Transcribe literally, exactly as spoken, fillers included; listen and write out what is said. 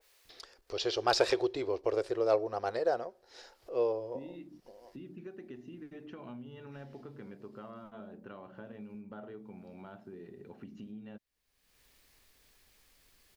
pues eso, más ejecutivos, por decirlo de alguna manera, ¿no? O... Sí, sí, fíjate que sí, de hecho, a mí en una época que me tocaba trabajar en un barrio como más de oficinas,